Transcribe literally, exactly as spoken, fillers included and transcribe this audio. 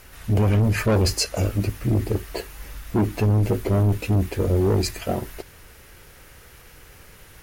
Barren forests are depleted, which turns the planet into a waste ground.